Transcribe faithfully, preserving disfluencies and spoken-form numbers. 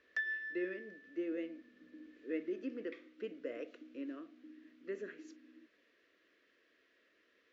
They went, they went, when they give me the feedback, you know, there's a